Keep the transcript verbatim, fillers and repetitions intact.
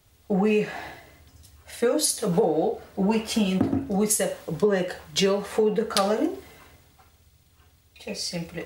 we first of all we tint with a black gel food coloring. Just simply